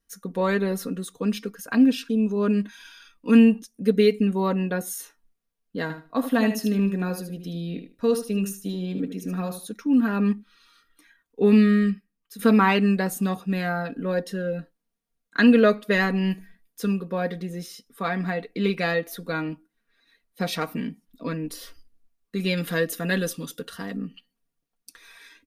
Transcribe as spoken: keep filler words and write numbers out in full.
Gebäudes und des Grundstückes angeschrieben wurden und gebeten wurden, das ja, offline zu nehmen, genauso wie die Postings, die mit diesem Haus zu tun haben, um zu vermeiden, dass noch mehr Leute angelockt werden zum Gebäude, die sich vor allem halt illegal Zugang verschaffen und gegebenenfalls Vandalismus betreiben.